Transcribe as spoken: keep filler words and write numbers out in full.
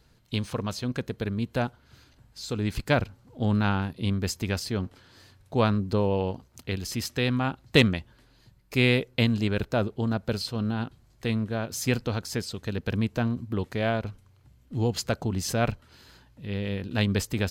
información que te permita solidificar una investigación. Cuando el sistema teme que en libertad una persona tenga ciertos accesos que le permitan bloquear u obstaculizar eh, la investigación,